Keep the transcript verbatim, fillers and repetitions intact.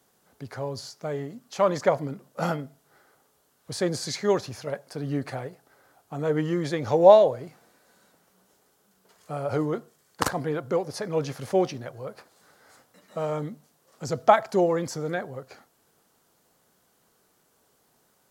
because the Chinese government um, was seen as a security threat to the U K, and they were using Huawei, uh, who were the company that built the technology for the four G network, um, as a backdoor into the network.